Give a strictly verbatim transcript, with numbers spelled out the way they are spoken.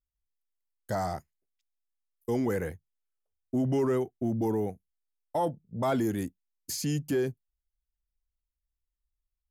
ka o nwere ugboro ugboro ọ gbalịrị si ike